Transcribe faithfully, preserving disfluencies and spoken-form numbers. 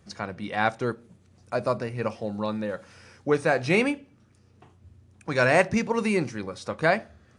It's kind of be after. I thought they hit a home run there. With that, Jamie, we got to add people to the injury list, okay?